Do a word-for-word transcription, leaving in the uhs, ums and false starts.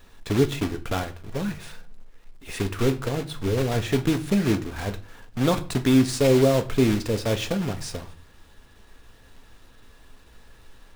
To which he replied, Wife, if it were God's will, I should be very glad not to be so well pleased as I show myself.